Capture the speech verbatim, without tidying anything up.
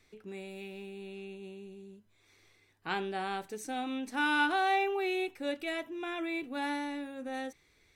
me. And after some time we could get married where there's